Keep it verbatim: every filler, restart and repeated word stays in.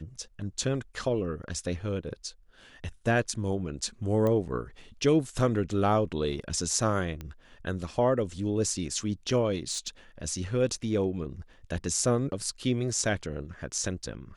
and turned color as they heard it. At that moment, moreover, Jove thundered loudly as a sign, and the heart of Ulysses rejoiced as he heard the omen that the son of scheming Saturn had sent him.